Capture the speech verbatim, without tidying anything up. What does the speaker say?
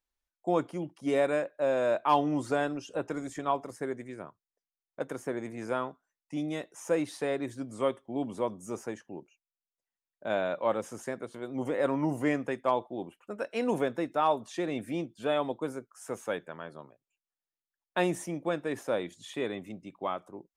com aquilo que era, uh, há uns anos, a tradicional terceira divisão. A terceira divisão tinha seis séries de dezoito clubes ou de dezasseis clubes. Uh, ora, sessenta, eram noventa e tal clubes. Portanto, em noventa e tal, descer em vinte já é uma coisa que se aceita, mais ou menos. Em cinquenta e seis, descer em vinte e quatro,